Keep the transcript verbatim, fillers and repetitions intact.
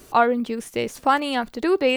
Aren't you stays funny after two days.